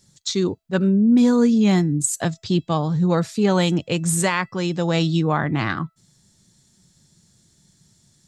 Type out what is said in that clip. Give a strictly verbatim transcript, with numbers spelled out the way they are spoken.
to the millions of people who are feeling exactly the way you are now.